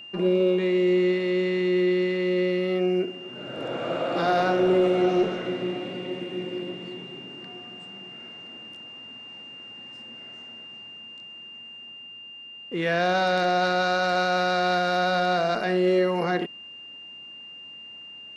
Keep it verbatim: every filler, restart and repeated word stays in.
آمين. يا أيها